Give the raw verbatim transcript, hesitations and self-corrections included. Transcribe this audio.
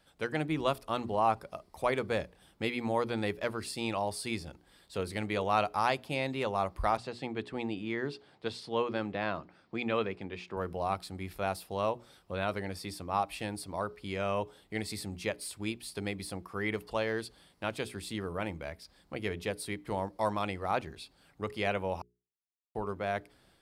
they're going to be left unblocked uh, quite a bit, maybe more than they've ever seen all season. So there's going to be a lot of eye candy, a lot of processing between the ears to slow them down. We know they can destroy blocks and be fast flow. Well, now they're going to see some options, some R P O. You're going to see some jet sweeps to maybe some creative players, not just receiver running backs. Might give a jet sweep to Ar Armani Rogers, rookie out of Ohio, quarterback.